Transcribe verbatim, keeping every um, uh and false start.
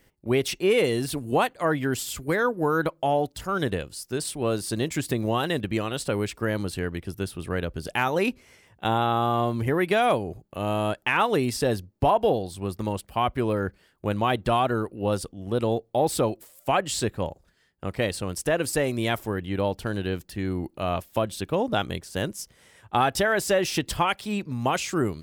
which is, what are your swear word alternatives? This was an interesting one, and to be honest, I wish Graham was here because this was right up his alley. Um, here we go. Uh, Allie says bubbles was the most popular when my daughter was little. Also, fudgesicle. Okay, so instead of saying the F word, you'd alternative to uh, fudgesicle. That makes sense. Uh, Tara says shiitake mushroom.